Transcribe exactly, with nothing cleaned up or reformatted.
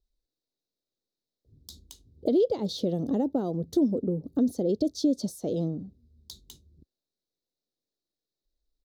ɗari da ashirin a raba wa mutum huɗu, amsar ita ce casa'in.